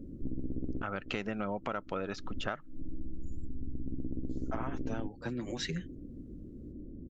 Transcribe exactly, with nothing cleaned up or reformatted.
A ver qué hay de nuevo para poder escuchar. Ah, estaba buscando música.